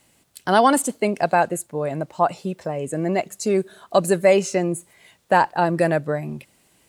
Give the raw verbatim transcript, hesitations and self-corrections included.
And I want us to think about this boy and the part he plays and the next two observations that I'm going to bring.